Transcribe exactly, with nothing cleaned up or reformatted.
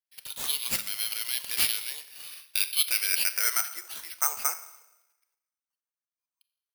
Tout ça, là, ça m'avait vraiment impressionné. Euh, toi, t'avais, ça t'avait marqué aussi, je pense, hein?